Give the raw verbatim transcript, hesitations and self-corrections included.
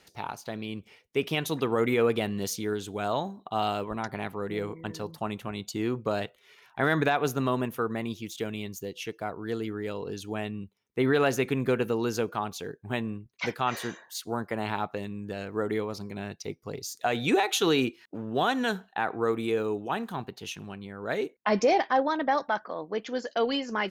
past. I mean, they canceled the rodeo again this year as well. Uh, we're not going to have rodeo mm. until twenty twenty-two, but I remember that was the moment for many Houstonians that shit got really real, is when they realized they couldn't go to the Lizzo concert, when the concerts weren't going to happen, the rodeo wasn't going to take place. Uh, you actually won at rodeo wine competition one year, right? I did. I won a belt buckle, which was always my